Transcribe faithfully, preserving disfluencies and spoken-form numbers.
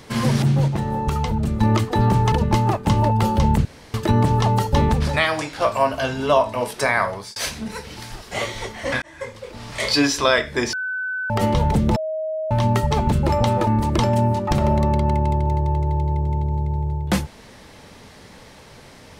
Now we put on a lot of dowels. Just like this.